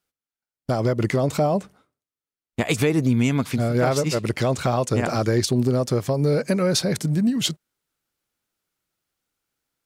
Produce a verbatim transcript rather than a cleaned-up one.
Nou, we hebben de krant gehaald. Ja, ik weet het niet meer, maar ik vind het uh, fantastisch. Ja, we, we hebben de krant gehaald. En ja. Het A D stond inderdaad van... de N O S heeft de nieuwste